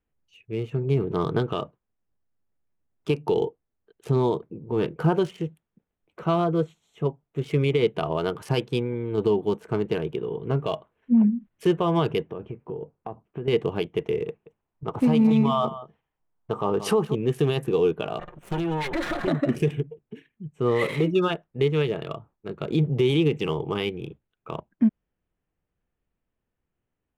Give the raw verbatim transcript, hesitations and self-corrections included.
シミュレーションゲームな、なんか、結構、その、ごめん、カードシュ、カードショップシミュレーターはなんか最近の動向をつかめてないけど、なんか、うん。スーパーマーケットは結構アップデート入ってて、なんかへ最近え。は、なんか商品盗むやつが多いから、それを検知する。その、レジ前、レジ前じゃないわ。なんか、い出入り口の前に、なんか、うん